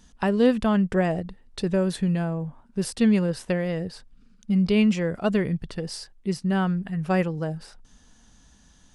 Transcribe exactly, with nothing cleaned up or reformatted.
I lived on bread, to those who know, the stimulus there is. In danger, other impetus is numb and vitalless.